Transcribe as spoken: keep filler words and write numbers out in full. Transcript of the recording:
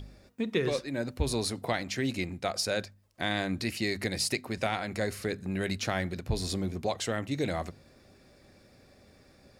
It did. But, you know, the puzzles were quite intriguing, that said. And if you're going to stick with that and go for it and really try and with the puzzles and move the blocks around, you're going to have a